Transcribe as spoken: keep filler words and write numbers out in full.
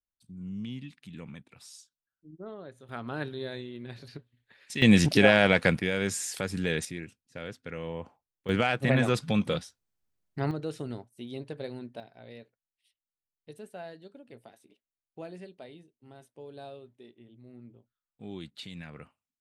Mil kilómetros. No, eso jamás lo iba a adivinar. Sí, ni siquiera la cantidad es fácil de decir, ¿sabes? Pero, pues va, tienes Bueno, dos puntos. vamos dos uno. Siguiente pregunta. A ver, esta está, yo creo que fácil. ¿Cuál es el país más poblado del mundo? Uy, China, bro.